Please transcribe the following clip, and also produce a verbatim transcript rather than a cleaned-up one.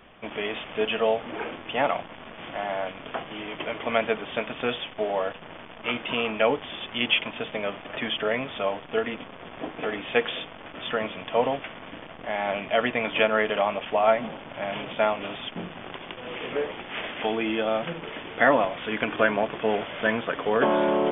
based digital piano, and he implemented the synthesis for eighteen notes, each consisting of two strings, so thirty, thirty-six strings in total, and everything is generated on the fly, and the sound is fully uh, parallel, so you can play multiple things like chords.